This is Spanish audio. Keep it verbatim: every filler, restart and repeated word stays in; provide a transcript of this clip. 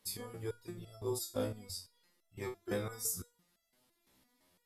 Yo tenía dos años y apenas